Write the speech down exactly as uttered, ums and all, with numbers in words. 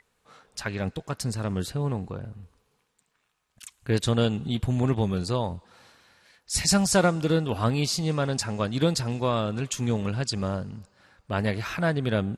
자기랑 똑같은 사람을 세우는 거예요. 그래서 저는 이 본문을 보면서 세상 사람들은 왕이 신임하는 장관, 이런 장관을 중용을 하지만 만약에 하나님이란